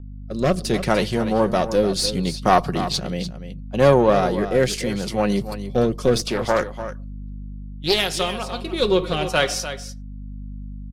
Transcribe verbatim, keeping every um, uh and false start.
I'd love to kind of hear more about those unique properties. I mean, I know uh, your Airstream is one you hold close to your heart. Yeah, so I'm, I'll give you a little context.